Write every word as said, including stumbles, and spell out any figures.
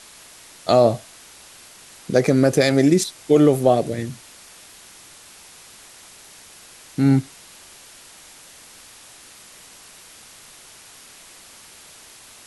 اه، لكن ما تعمليش كله في بعضه يعني. امم.